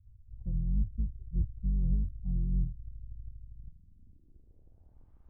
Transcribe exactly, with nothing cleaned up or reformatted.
komecis veturi al li.